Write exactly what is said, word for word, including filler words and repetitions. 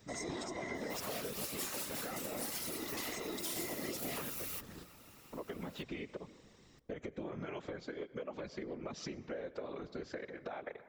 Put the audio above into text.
Porque el más chiquito, el que tuvo el menos ofensivo, el más simple de todo esto, dice, dale.